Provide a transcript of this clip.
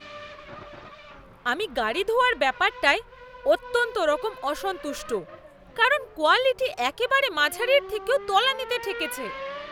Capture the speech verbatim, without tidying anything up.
আমি গাড়ি ধোয়ার ব্যাপারটায় অত্যন্ত রকম অসন্তুষ্ট কারণ কোয়ালিটি একেবারে মাঝারির থেকেও তলানিতে ঠেকেছে।